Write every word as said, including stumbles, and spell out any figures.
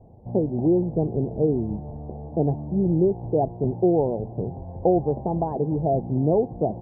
take wisdom and age and a few missteps in oral over somebody who has no such